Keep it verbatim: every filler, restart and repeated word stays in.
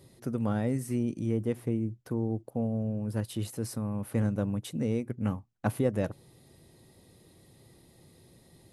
tudo mais, e, e ele é feito com os artistas são Fernanda Montenegro, não, a filha dela.